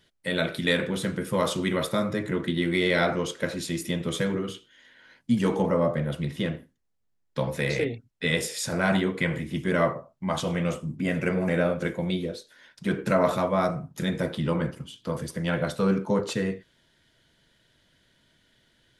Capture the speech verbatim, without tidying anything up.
El alquiler pues empezó a subir bastante, creo que llegué a los casi seiscientos euros y yo cobraba apenas mil cien. Entonces, Sí, ese salario, que en principio era más o menos bien remunerado, entre comillas, yo trabajaba treinta kilómetros. Entonces tenía el gasto del coche,